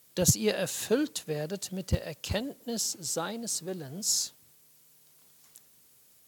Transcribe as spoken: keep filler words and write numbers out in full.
dass ihr erfüllt werdet mit der Erkenntnis seines Willens